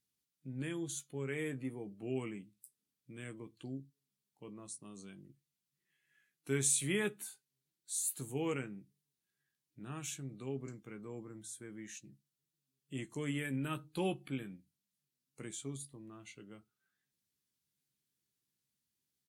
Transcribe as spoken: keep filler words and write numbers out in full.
neusporedivo bolji nego tu kod nas na zemlji. To je svijet stvoren našim dobrim, predobrim Svevišnjim i koji je natopljen prisustvom našega